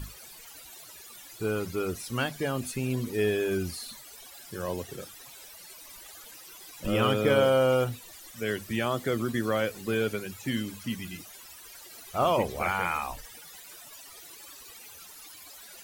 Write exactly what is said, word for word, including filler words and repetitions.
The the SmackDown team is here. I'll look it up. Bianca. Uh, there's Bianca, Ruby Riott, Liv, and then two T B D. Oh wow!